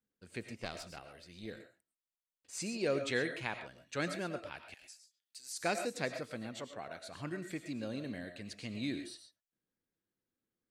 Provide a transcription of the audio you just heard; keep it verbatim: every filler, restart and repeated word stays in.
of fifty thousand dollars a year. C E O Jared Kaplan joins me on the podcast to discuss the types of financial products one hundred fifty million Americans can use.